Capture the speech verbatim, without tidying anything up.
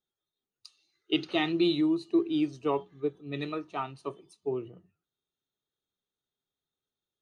It can be used to eavesdrop with minimal chance of exposure.